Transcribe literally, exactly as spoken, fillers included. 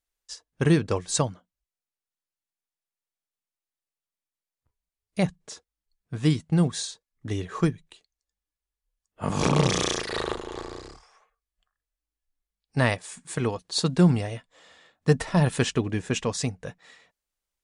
Rudolfsson. ett. Vitnos blir sjuk. Nej, förlåt, så dum jag är. Det där förstod du förstås inte.